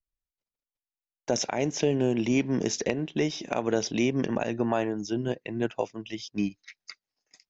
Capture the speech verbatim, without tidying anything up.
Das einzelne Leben ist endlich, aber das Leben im allgemeinen Sinne endet hoffentlich nie.